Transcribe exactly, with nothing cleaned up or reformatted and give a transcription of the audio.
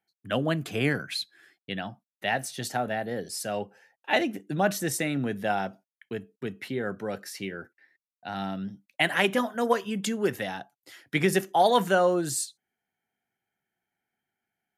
no one cares. You know, that's just how that is. So I think much the same with uh, with with Pierre Brooks here. Um, and I don't know what you do with that, because if all of those